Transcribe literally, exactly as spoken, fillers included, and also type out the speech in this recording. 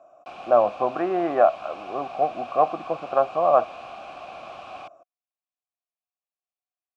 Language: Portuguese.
Não, sobre a, o, o campo de concentração, eu acho.